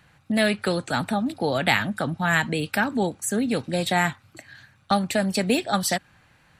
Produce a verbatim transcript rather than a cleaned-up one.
nơi cựu tổng thống của đảng Cộng hòa bị cáo buộc xúi giục gây ra. Ông Trump cho biết ông sẽ